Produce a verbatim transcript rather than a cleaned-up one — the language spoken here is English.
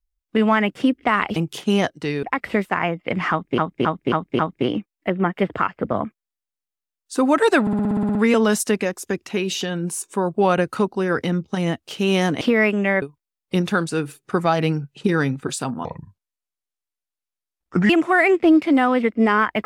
We want to keep that and can't do exercise and healthy, healthy, healthy, healthy, healthy as much as possible. So what are the realistic expectations for what a cochlear implant can hearing nerve in terms of providing hearing for someone? The important thing to know is it's not a